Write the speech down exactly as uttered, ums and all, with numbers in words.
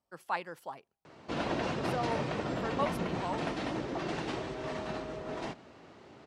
or fight or flight. So for most people,